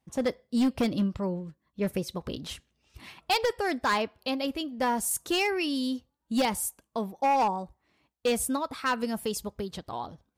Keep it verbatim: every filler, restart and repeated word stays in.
so that you can improve your Facebook page. And the third type, and I think the scariest of all, is not having a Facebook page at all.